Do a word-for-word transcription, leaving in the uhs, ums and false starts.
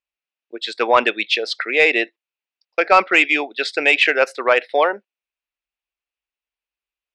which is the one that we just created. Click on preview just to make sure that's the right form.